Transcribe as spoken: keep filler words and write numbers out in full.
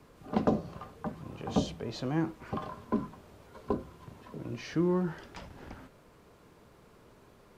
And just space them out to ensure.